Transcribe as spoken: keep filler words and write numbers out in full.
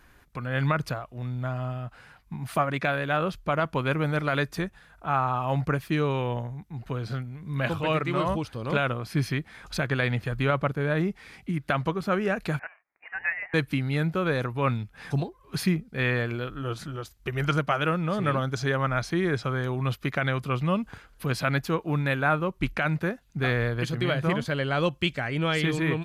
poner en marcha una fábrica de helados para poder vender la leche a un precio pues mejor, competitivo, ¿no? Y justo, ¿no? Claro, sí, sí. O sea que la iniciativa parte de ahí, y tampoco sabía que de pimiento de Herbón. ¿Cómo? Sí, eh, los, los pimientos de Padrón, ¿no? Sí. Normalmente se llaman así, eso de unos pican y otros no. Pues han hecho un helado picante de, ah, de eso pimiento. Te iba a decir, o sea, el helado pica, ahí no hay sí, un, sí.